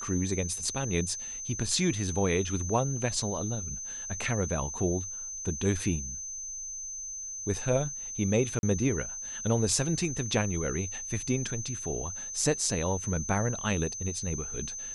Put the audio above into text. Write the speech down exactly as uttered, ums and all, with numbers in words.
cruise against the Spaniards, he pursued his voyage with one vessel alone, a caravel called the Dauphine. With her he made for Madeira, and on the seventeenth of January, fifteen twenty-four, set sail from a barren islet in its neighbourhood,